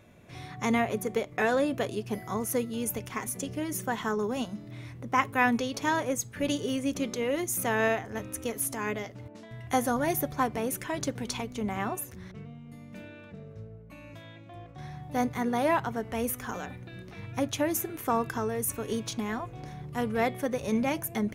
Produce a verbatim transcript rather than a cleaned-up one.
I know it's a bit early, but you can also use the cat stickers for Halloween. The background detail is pretty easy to do, so let's get started. As always, apply base coat to protect your nails. Then a layer of a base color. I chose some fall colors for each nail, a red for the index and